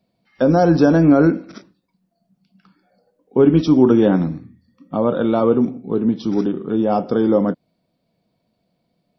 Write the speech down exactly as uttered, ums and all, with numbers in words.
എന്നാൽ ജനങ്ങൾ ഒരുമിച്ചു കൂടുകയാണ്. അവർ എല്ലാവരും ഒരുമിച്ചുകൂടി ഒരു യാത്രയിലോ മറ്റോ